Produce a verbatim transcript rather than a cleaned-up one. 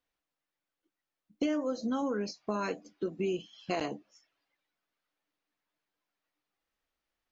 There was no respite to be had.